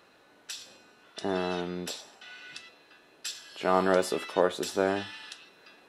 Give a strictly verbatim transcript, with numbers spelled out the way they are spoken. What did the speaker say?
and genres, of course, is there.